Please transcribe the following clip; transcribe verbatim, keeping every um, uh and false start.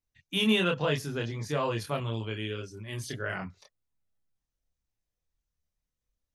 any of the places that you can see all these fun little videos and Instagram.